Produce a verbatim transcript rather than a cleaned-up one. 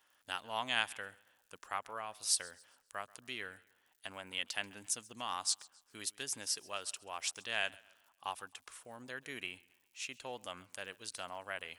Not long after, the proper officer brought the bier, and when the attendants of the mosque, whose business it was to wash the dead, offered to perform their duty, she told them that it was done already.